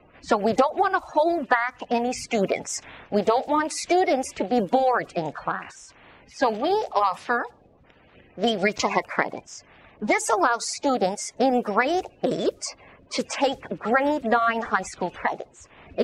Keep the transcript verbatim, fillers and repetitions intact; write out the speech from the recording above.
So we don't want to hold back any students. We don't want students to be bored in class. So we offer the Reach Ahead credits. This allows students in grade eight to take grade nine high school credits.